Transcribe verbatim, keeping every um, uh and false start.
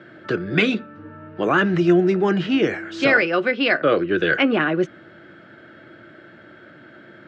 To me? Well, I'm the only one here, so... Jerry, over here. Oh, you're there. And yeah, I was...